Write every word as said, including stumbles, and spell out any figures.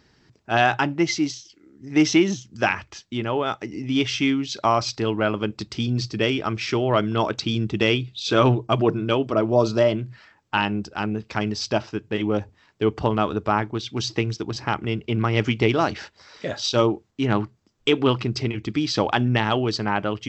Uh, and this is this is that, you know, uh, the issues are still relevant to teens today. I'm sure I'm not a teen today, so I wouldn't know, but I was then. And and the kind of stuff that they were they were pulling out of the bag was was things that was happening in my everyday life. Yeah. So, you know, it will continue to be so. And now as an adult,